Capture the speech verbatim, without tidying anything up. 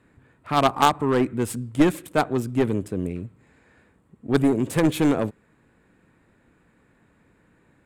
how to operate this gift that was given to me with the intention of